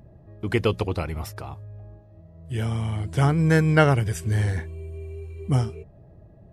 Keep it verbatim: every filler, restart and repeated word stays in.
受け取ったことありますか？いやー、残念ながらですね。まあ、